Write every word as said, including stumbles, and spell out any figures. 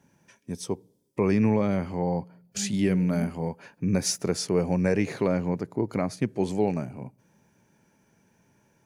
něco plynulého, příjemného, nestresového, nerychlého, takového krásně pozvolného.